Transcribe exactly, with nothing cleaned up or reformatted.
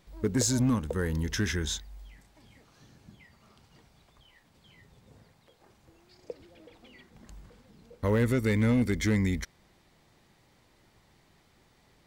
but this is not very nutritious. However, they know that during the